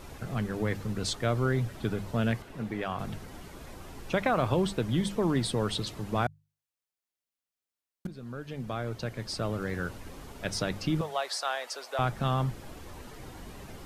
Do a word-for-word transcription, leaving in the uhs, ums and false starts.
on your way from discovery to the clinic and beyond. Check out a host of useful resources for bio Emerging Biotech Accelerator at cytiva life sciences dot com